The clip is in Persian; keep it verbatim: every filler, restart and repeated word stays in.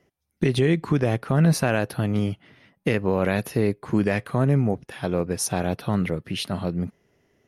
به جای کودکان سرطانی عبارت کودکان مبتلا به سرطان را پیشنهاد می‌کنم.